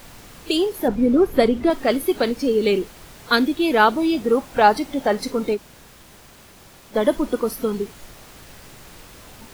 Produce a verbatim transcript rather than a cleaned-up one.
Team సభ్యులు సరిగ్గా కలిసి పనిచేయలేరు. అందుకే రాబోయే గ్రూప్ ప్రాజెక్టు తలుచుకుంటే దడ పుట్టుకొస్తోంది.